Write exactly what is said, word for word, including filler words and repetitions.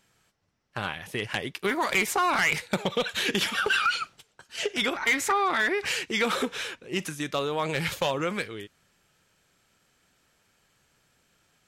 係先係，我講 A sorry， 伊講 A sorry， 伊講伊直接到咗往嘅否認嘅位。